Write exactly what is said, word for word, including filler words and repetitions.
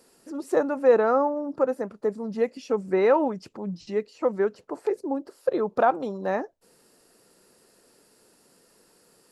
Mesmo sendo verão, por exemplo, teve um dia que choveu e, tipo, o dia que choveu, tipo, fez muito frio pra mim, né?